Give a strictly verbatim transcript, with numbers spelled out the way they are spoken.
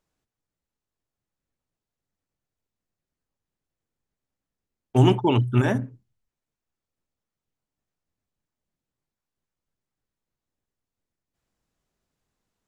Onun konusu ne?